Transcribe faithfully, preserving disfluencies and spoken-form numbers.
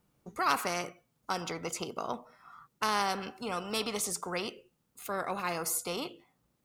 profit under the table. Um, you know, maybe this is great for Ohio State,